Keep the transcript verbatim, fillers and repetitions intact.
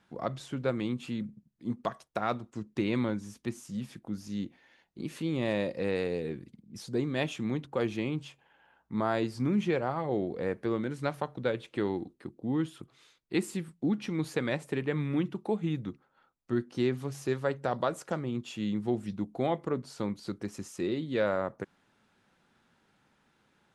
absurdamente impactado por temas específicos e, enfim, é, é- isso daí mexe muito com a gente, mas, no geral, é, pelo menos na faculdade que eu, que eu curso, esse último semestre ele é muito corrido, porque você vai estar basicamente envolvido com a produção do seu T C C e a